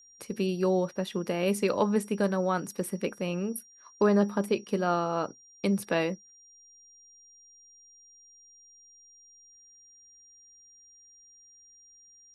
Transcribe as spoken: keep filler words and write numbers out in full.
to be your special day. So you're obviously going to want specific things, or in a particular inspo.